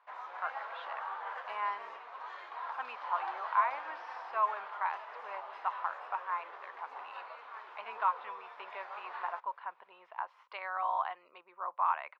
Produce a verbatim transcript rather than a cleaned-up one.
partnership. And let me tell you, I was so impressed with the heart behind their company. I think often we think of these medical companies as sterile and maybe robotic,